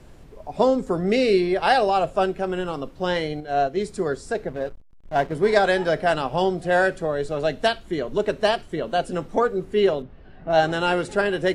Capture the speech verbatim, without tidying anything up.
home for me, I had a lot of fun coming in on the plane. Uh, these two are sick of it because uh, we got into kind of home territory. So I was like, that field, look at that field. That's an important field. Uh, and then I was trying to take